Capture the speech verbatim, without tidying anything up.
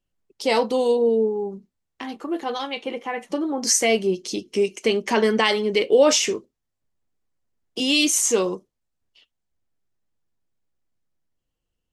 que é o do. Ai, como é que é o nome? Aquele cara que todo mundo segue, que, que, que tem calendarinho de Osho. Isso!